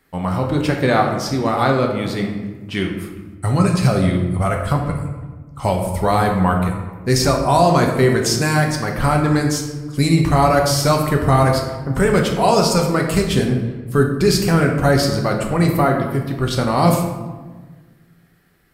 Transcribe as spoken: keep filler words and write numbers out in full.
Um, I hope you'll check it out and see why I love using Joovv. I want to tell you about a company called Thrive Market. They sell all my favorite snacks, my condiments, cleaning products, self-care products, and pretty much all the stuff in my kitchen for discounted prices, about twenty-five to fifty percent off.